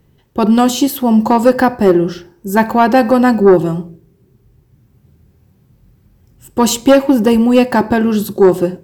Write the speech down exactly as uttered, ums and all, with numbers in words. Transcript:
Podnosi słomkowy kapelusz, zakłada go na głowę. W pośpiechu zdejmuje kapelusz z głowy,